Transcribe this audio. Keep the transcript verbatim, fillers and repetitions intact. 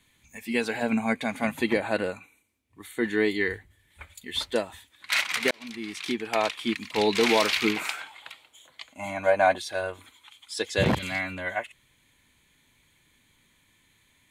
If you guys are having a hard time trying to figure out how to refrigerate your your stuff, I got one of these. Keep it hot, keep them cold. They're waterproof. And right now I just have six eggs in there, and they're actually